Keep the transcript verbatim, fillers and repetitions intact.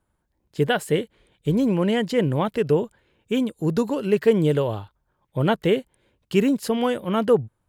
ᱪᱮᱫᱟᱜ ᱥᱮ ᱤᱧᱤᱧ ᱢᱚᱱᱮᱭᱟ ᱡᱮ ᱱᱚᱶᱟ ᱛᱮᱫᱚ ᱤᱧ ᱩᱫᱩᱜᱚᱜ ᱞᱮᱠᱟᱧ ᱧᱮᱞᱚᱜᱼᱟ, ᱚᱱᱟᱛᱮ ᱠᱤᱨᱤᱧ ᱥᱚᱢᱚᱭ ᱚᱱᱟ ᱫᱚ